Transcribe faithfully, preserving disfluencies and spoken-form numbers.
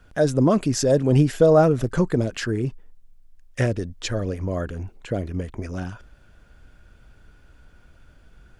As the monkey said when he fell out of the coconut tree, added Charlie Marden, trying to make me laugh.